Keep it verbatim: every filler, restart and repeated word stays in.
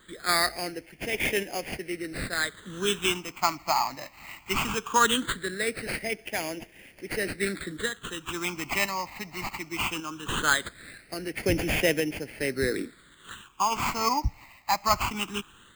We are on the protection of civilian sites within the compound. This is according to the latest head count which has been conducted during the general food distribution on the site on the twenty-seventh of February. Also, approximately